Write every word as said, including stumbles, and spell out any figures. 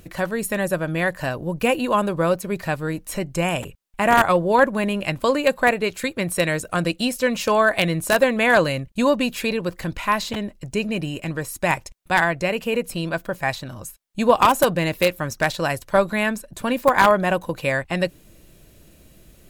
Recovery Centers of America will get you on the road to recovery today. At our award-winning and fully accredited treatment centers on the Eastern Shore and in Southern Maryland, you will be treated with compassion, dignity, and respect by our dedicated team of professionals. You will also benefit from specialized programs, twenty-four hour medical care, and the